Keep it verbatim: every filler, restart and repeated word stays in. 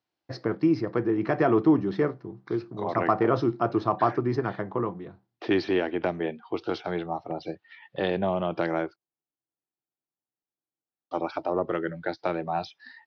experticia, pues dedícate a lo tuyo, ¿cierto? Pues como zapatero a, Correcto. su- a tus zapatos, dicen acá en Colombia. Sí, sí, aquí también, justo esa misma frase. Eh, no, no, te agradezco a rajatabla, pero que nunca está de más